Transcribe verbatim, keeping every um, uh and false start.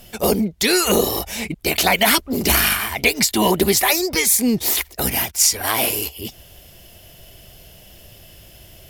Und du, der kleine Happen da, denkst du, du bist ein Bissen oder zwei?